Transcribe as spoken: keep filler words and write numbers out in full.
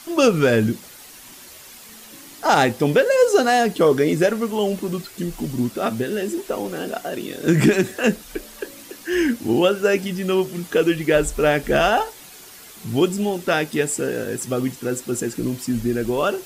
velho. Ah, então beleza, né? Aqui, ó, ganhei zero vírgula um produto químico bruto. Ah, beleza então, né, galerinha? Vou passar aqui de novo o purificador de gases pra cá. Vou desmontar aqui essa, esse bagulho de trás espaciais que eu não preciso dele agora.